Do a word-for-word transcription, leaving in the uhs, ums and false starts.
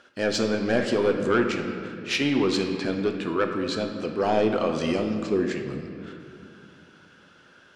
As an Immaculate Virgin, she was intended to represent the bride of the young clergyman.